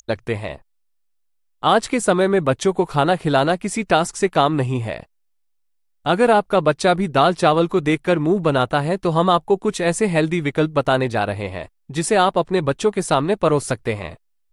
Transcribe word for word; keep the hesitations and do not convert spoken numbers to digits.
लगते हैं। आज के समय में बच्चों को खाना खिलाना किसी टास्क से काम नहीं है। अगर आपका बच्चा भी दाल चावल को देखकर मुंह बनाता है तो हम आपको कुछ ऐसे हेल्दी विकल्प बताने जा रहे हैं जिसे आप अपने बच्चों के सामने परोस सकते हैं।